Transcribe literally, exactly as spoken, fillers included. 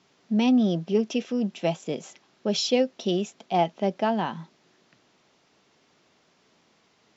Many beautiful dresses were showcased at the gala.